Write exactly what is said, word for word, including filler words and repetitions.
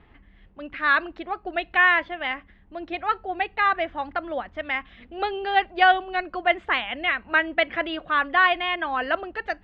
มึงท้ามึงคิดว่ากูไม่กล้าใช่ไหมมึงคิดว่ากูไม่กล้าไปฟ้องตำรวจใช่ไหมมึงเงินยืมเงินกูเป็นแสนเนี่ยมันเป็นคดีความได้แน่นอนแล้วมึงก็จะ